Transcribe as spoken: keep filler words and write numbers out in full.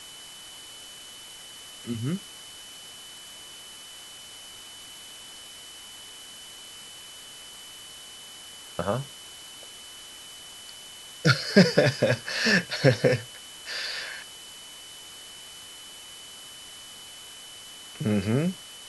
Ujú. Ajá. Ujú.